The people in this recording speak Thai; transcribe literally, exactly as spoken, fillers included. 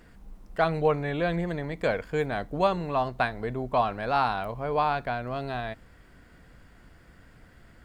กังวลในเรื่องที่มันยังไม่เกิดขึ้นอ่ะกูว่ามึงลองแต่งไปดูก่อนไหมล่ะแล้วค่อยว่ากันว่าไง